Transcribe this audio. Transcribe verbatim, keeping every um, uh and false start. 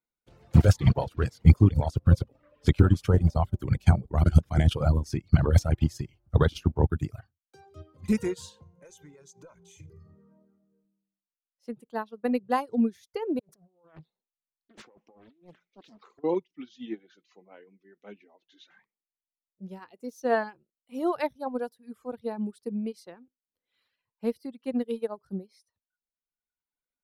Investing involves risk, including loss of principal. Securities trading is offered through an account with Robinhood Financial L L C, member S I P C, a registered broker-dealer. Dit is S B S Dutch. Sinterklaas, wat ben ik blij om uw stem weer te horen. Mevrouw Paulier, wat een groot plezier is het voor mij om weer bij jou te zijn. Ja, het is uh, heel erg jammer dat we u vorig jaar moesten missen. Heeft u de kinderen hier ook gemist?